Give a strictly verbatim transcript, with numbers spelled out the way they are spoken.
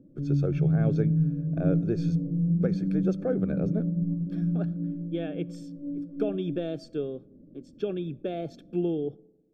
to social housing. Uh, this has basically just proven it, hasn't it? Well, yeah, it's it's Johnny Bairstow. It's Johnny Bairst Blow.